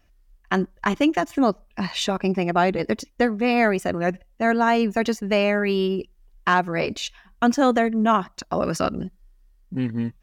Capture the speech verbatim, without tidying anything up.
And I think that's the most uh, shocking thing about it. They're, just, they're very similar. Their lives are just very average until they're not all of a sudden. Mm-hmm.